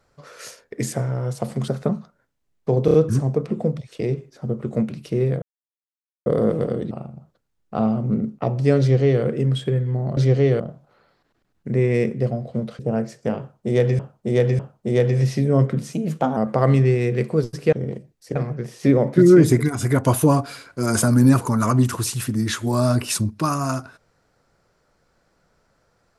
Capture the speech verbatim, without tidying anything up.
et ça, ça fonctionne certains. Pour d'autres, c'est Mhm. un peu plus compliqué. C'est un peu plus compliqué euh, à, à bien gérer euh, émotionnellement, gérer euh, les, les rencontres, et cetera, et cetera. Et il y a des, et il y a des, et il y a des décisions impulsives par- parmi les, les causes qu'il y a. C'est c'est des décisions Oui, oui, impulsives. c'est clair, c'est clair. Parfois, euh, ça m'énerve quand l'arbitre aussi fait des choix qui sont pas